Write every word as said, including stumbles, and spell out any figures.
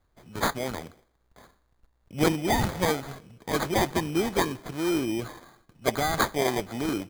this morning. When we have, as we have been moving through the Gospel of Luke,